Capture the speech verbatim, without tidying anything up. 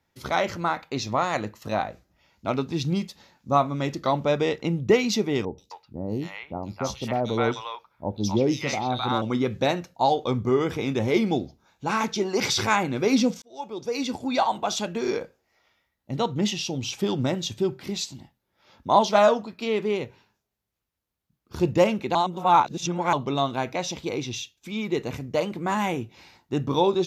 Vrijgemaakt is waarlijk vrij. Nou, dat is niet waar we mee te kampen hebben in deze wereld. Nee, daarom zegt de Bijbel ook, als je Jezus hebt aangenomen, je bent al een burger in de hemel. Laat je licht schijnen, wees een voorbeeld, wees een goede ambassadeur. En dat missen soms veel mensen, veel christenen. Maar als wij elke keer weer gedenken, dat is moraal belangrijk. Hè? Zegt Jezus, vier dit en gedenk mij. Dit brood is